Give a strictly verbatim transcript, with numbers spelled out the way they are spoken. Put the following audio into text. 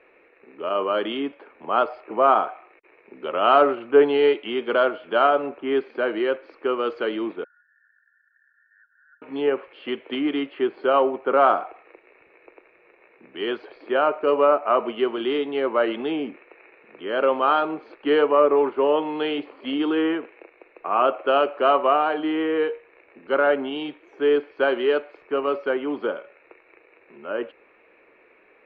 Говорит Москва, граждане и гражданки Советского Союза. Сегодня в четыре часа утра, без всякого объявления войны, германские вооруженные силы атаковали границы Советского Союза.